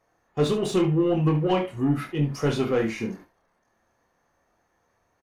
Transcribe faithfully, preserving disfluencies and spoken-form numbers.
has also warned the White Roof in preservation.